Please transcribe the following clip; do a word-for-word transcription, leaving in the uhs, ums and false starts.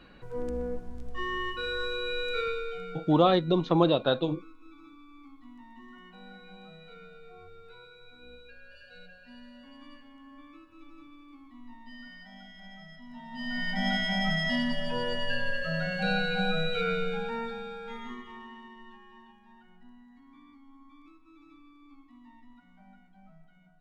वो पूरा एकदम समझ आता है तो